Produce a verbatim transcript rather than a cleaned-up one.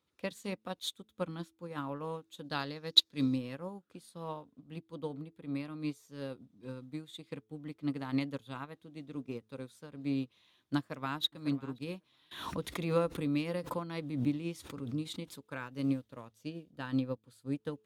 Ker se je pač tudi pri nas pojavilo čedalje več primerov, ki so bili podobni primerom iz bivših republik nekdanje države, tudi druge, torej v Srbiji, na Hrvaškem in druge, odkrivajo primere, ko naj bi bili iz porodnišnic ukradeni otroci, dani v posvojitev